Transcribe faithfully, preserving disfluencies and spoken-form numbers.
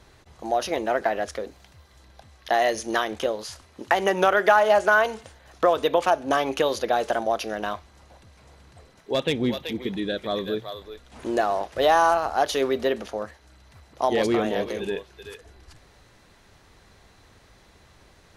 I'm watching another guy that's good. That has nine kills. And another guy has nine? Bro, they both have nine kills, the guys that I'm watching right now. Well, I think we, well, I think we, we could do that, probably. do that probably. No. Yeah, actually, we did it before. Almost yeah, we almost did it. Did it.